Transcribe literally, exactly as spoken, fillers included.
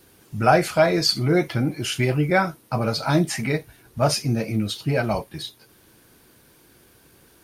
Bleifreies Löten ist schwieriger, aber das einzige, was in der Industrie erlaubt ist.